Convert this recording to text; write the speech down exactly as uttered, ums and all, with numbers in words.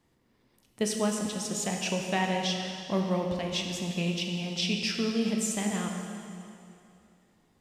This wasn't just a sexual fetish or role play she was engaging in. She truly had set out